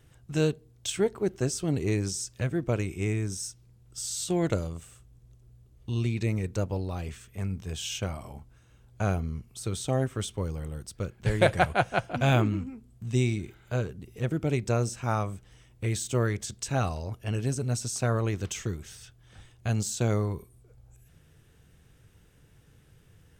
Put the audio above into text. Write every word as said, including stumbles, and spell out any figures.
The trick with this one is everybody is sort of leading a double life in this show. Um, so sorry for spoiler alerts, but there you go. um, the uh, everybody does have a story to tell, and it isn't necessarily the truth. And so